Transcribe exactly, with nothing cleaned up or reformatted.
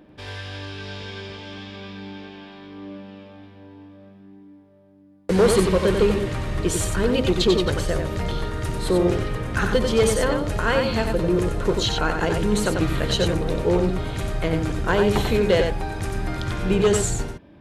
The most important thing is I need to change myself. So after G S L, I have a new approach. I, I do some reflection on my own, and I feel that leaders